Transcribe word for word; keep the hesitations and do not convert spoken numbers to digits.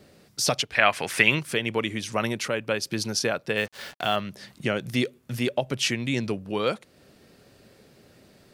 such a powerful thing for anybody who's running a trade-based business out there. Um, you know, the the opportunity and the work